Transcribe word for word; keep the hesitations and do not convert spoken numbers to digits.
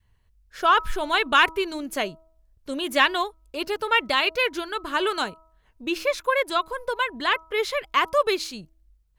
সবসময় বাড়তি নুন চাই! তুমি জানো এটা তোমার ডায়েটের জন্য ভালো নয়, বিশেষ করে যখন তোমার ব্লাড প্রেশার এত বেশি।